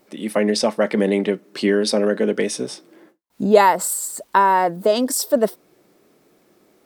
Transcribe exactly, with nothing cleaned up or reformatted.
that you find yourself recommending to peers on a regular basis? Yes. Uh, thanks for the